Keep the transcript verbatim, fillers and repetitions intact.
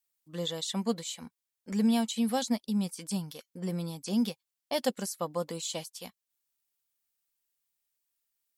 в ближайшем будущем. Для меня очень важно иметь деньги. Для меня деньги — это про свободу и счастье.